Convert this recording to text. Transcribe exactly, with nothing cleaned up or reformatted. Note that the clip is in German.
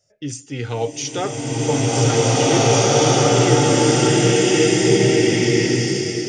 Ist die Hauptstadt von Sankt Kitts.